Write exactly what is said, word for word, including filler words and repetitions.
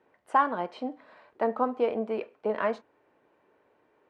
Zahnrädchen, dann kommt ihr in die, den Einstellungen